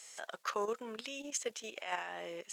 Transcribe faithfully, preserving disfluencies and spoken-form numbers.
og koge dem lige, så de er,